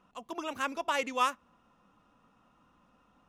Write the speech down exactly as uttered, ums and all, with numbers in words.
เอาก็มึงรำคาญมึงก็ไปดิวะ